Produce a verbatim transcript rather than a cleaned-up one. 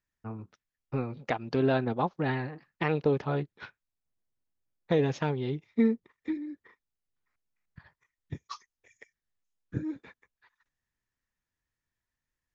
Không. Ừ, cầm tôi lên là bóc ra ăn tôi thôi, hay là sao vậy?